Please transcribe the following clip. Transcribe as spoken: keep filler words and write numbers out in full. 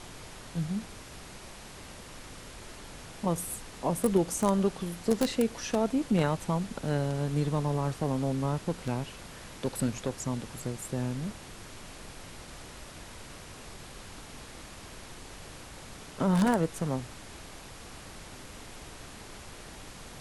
Hı hı. As aslında doksan dokuzda da şey kuşağı değil mi ya tam Ee, Nirvanalar falan onlar popüler. doksan üç doksan dokuz arası yani. Aha, evet tamam.